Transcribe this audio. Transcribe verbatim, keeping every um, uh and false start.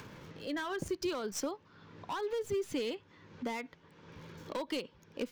in our city also, always we say that okay, if